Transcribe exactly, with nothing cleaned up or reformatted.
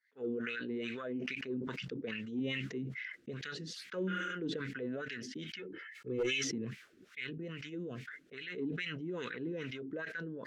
o le, le digo a alguien que quede un poquito pendiente. Entonces todos los empleados del sitio me dicen, él vendió, él, él vendió, él le vendió plátano